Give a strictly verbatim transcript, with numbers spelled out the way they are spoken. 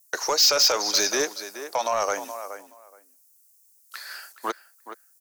Chaque fois, ça, ça va vous aider pendant la réunion.